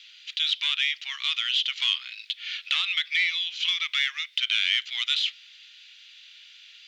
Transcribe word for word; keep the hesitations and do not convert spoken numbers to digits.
his body for others to find. Don McNeil flew to Beirut today for this